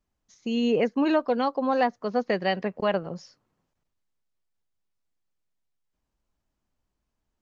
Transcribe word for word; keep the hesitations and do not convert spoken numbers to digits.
Sí, es muy loco, ¿no? Cómo las cosas te traen recuerdos.